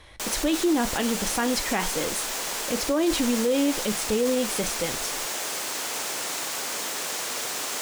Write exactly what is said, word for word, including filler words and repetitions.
It's waking up under the sun's caresses. It's going to relive its daily existence.